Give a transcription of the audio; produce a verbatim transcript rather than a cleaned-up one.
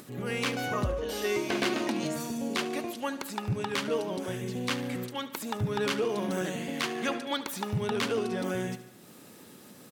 Green for the ladies. Get one thing with a blow on mind. Get one thing with a blow on mind. Get one thing with a blow on mind.